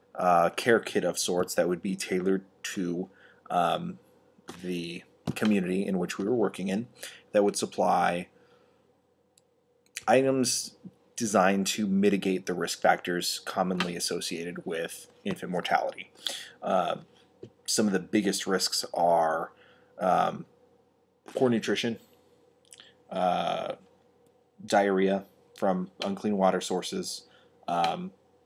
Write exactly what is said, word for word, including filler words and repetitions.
uh, care kit of sorts that would be tailored to um, the community in which we were working in, that would supply items designed to mitigate the risk factors commonly associated with infant mortality. Uh, some of the biggest risks are um, poor nutrition, uh, diarrhea from unclean water sources, um,